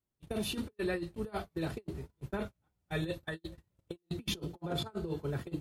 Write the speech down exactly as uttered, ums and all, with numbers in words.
estar siempre a la altura de la gente, estar al, al, en el piso conversando con la gente.